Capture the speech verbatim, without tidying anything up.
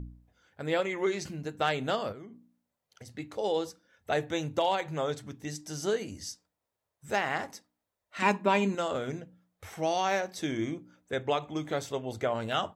And the only reason that they know is because they've been diagnosed with this disease. That, had they known prior to their blood glucose levels going up,